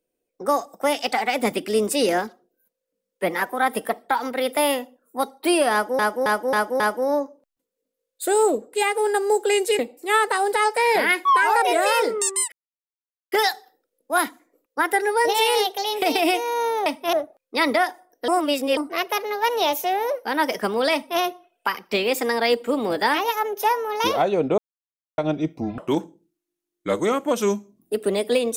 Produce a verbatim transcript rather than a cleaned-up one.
Nggo kowe etok-etoke dadi kelinci ya. Ben aku ora dikethok mrite. Wedi aku aku aku aku aku. Su, ki aku nemu kelinci. Nya tak uncalke. Tangkap ya. Dek. Wah, matur nuwun, Cil. Kelinci. Nya, Nduk, kumis niku. Matur nuwun ya, Su. Kono gek gemule. Eh, Pak Dewe seneng ra ibumu ta? Ayo Om Jo mulai. Ya, ayo, Nduk. Tangan ibu. Duh. Lah kuwi apa, Su? Ibune kelinci.